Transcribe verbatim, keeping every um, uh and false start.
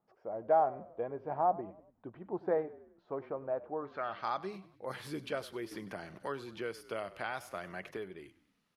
are done, then it's a hobby. Do people say social networks are a hobby, or is it just wasting time, or is it just uh, pastime activity?